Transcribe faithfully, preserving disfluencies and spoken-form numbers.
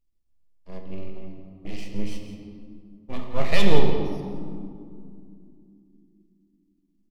يعني مش مش هو حلو.